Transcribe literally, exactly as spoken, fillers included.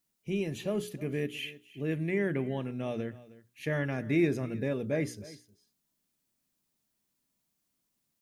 He and Shostakovich lived near to one another, sharing ideas on a daily basis.